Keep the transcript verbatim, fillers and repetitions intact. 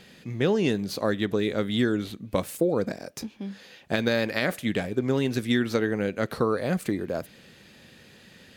millions, arguably, of years before that. Mm-hmm. And then after you die, the millions of years that are going to occur after your death.